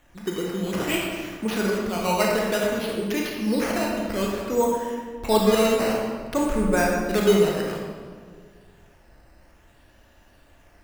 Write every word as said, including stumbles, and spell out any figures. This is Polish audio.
Tego tu nie uczyć, muszę rozprawować, jak teraz muszę uczyć, muszę po prostu podjąć tą próbę robienia tego.